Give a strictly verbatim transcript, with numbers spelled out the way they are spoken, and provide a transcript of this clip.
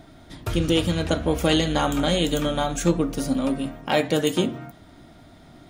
কিন্তু এখানে তার প্রোফাইলে নাম নাই, এই জন্য নাম শো করতেছে না। ওকে, আরেকটা দেখি।